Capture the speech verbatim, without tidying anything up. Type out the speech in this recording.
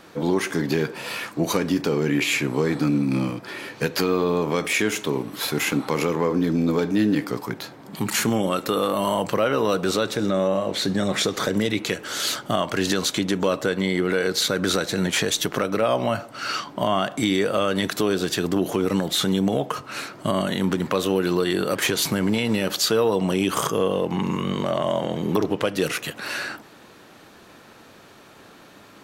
Обложка, где «Уходи, товарищ Байден». Это вообще что? Совершенно пожар во время наводнения какой-то? Почему? Это правило обязательно в Соединенных Штатах Америки. Президентские дебаты, они являются обязательной частью программы, и никто из этих двух увернуться не мог. Им бы не позволило и общественное мнение в целом, и их группы поддержки.